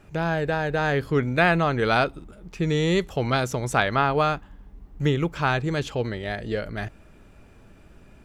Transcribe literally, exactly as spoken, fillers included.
ได้ได้ได้คุณแน่นอนอยู่แล้วทีนี้ผมอะสงสัยมากว่ามีลูกค้าที่มาชมอย่างเงี้ยเยอะไหม